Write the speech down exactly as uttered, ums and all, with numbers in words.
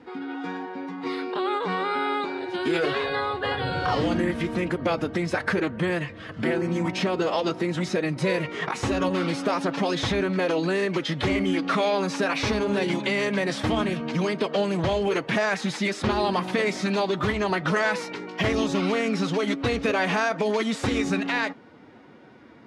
Yeah. I wonder if you think about the things that could have been. Barely knew each other, all the things we said and did. I said all of these thoughts I probably should've meddled in, but you gave me a call and said I shouldn't let you in. Man, it's funny, you ain't the only one with a past. You see a smile on my face and all the green on my grass. Halos and wings is what you think that I have, but what you see is an act.